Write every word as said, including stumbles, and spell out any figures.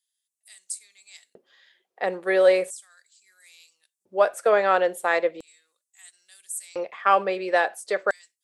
and tuning in and really start hearing what's going on inside of you and noticing how maybe that's different